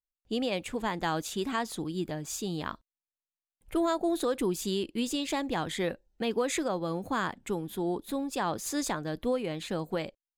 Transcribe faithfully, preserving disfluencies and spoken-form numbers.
以免触犯到其他族裔的信仰。中华公所主席于金山表示，美国是个文化、种族、宗教、思想的多元社会，